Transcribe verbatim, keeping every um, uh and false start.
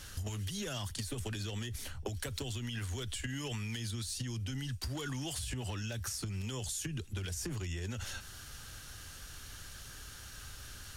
Au billard qui s'offre désormais aux quatorze mille voitures, mais aussi aux deux mille poids lourds sur l'axe nord-sud de la Sévrienne.